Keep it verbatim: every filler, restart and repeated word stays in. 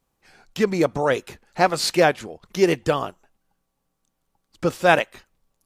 Give me a break. Have a schedule. Get it done. It's pathetic.